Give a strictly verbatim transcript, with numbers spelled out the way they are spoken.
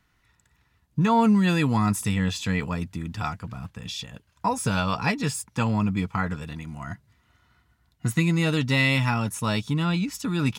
No one really wants to hear a straight white dude talk about this shit. Also, I just don't want to be a part of it anymore. I was thinking the other day how it's like, you know, I used to really